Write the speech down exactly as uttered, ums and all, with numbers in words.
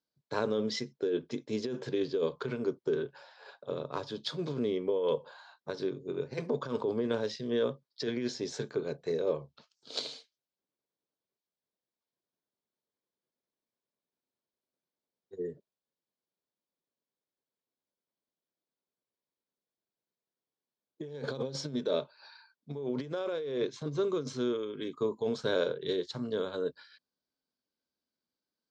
단 음식들, 디 디저트류죠. 그런 것들 어 아주 충분히 뭐 아주 그 행복한 고민을 하시며 즐길 수 있을 것 같아요. 네. 예, 가봤습니다. 뭐 우리나라의 삼성건설이 그 공사에 참여하는